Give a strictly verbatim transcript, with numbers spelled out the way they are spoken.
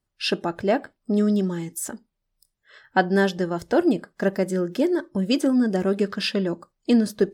Шапокляк не унимается. Однажды во вторник крокодил Гена увидел на дороге кошелек и наступил